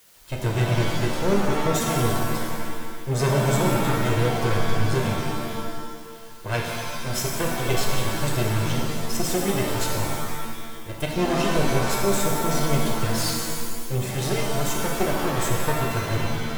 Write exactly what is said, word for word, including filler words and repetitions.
Catégorie de pétrole pour construire nos routes. Nous avons besoin de carburateur pour nous aider. Bref, un secteur qui gaspille le plus d'énergie, c'est celui des transports. Les technologies dont on dispose sont quasi efficaces. Une fusée va supporter la prise de son propre carburant.